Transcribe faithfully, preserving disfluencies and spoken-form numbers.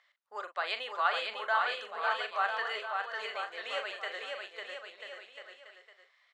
ஒரு பயணி வாயை மூடாமல் தும்முவதை பார்த்தது என்னை நெளிய வைத்தது.